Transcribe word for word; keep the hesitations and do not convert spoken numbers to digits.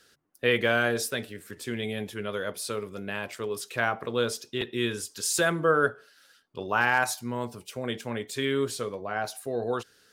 Hey guys, thank you for tuning in to another episode of The Naturalist Capitalist. It is December, the last month of twenty twenty-two, so the last four horse